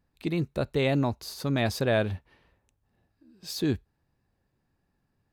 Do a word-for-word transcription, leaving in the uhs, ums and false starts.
Jag tycker inte att det är något som är sådär super